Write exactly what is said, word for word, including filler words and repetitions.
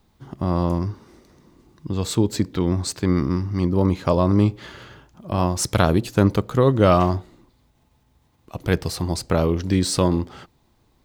uh, zo súcitu s tými dvomi chalanmi uh, spraviť tento krok a, a preto som ho spravil. Vždy som